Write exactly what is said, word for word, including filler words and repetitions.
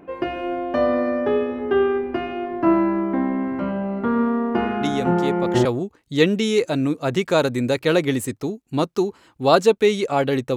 DMK ಪಕ್ಷವು NDA ಅನ್ನು ಅಧಿಕಾರದಿಂದ ಕೆಳಗಿಳಿಸಿತು ಮತ್ತು ವಾಜಪೇಯಿ ಆಡಳಿತವನ್ನು